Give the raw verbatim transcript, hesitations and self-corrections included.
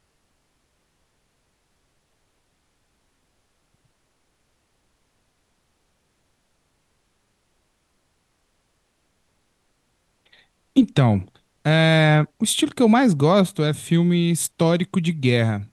Então, é, o estilo que eu mais gosto é filme histórico de guerra.